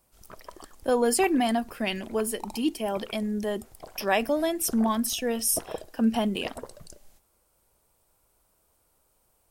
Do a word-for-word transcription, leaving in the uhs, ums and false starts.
The Lizard Man of Krynn was detailed in the Dragonlance Monstrous Compendium.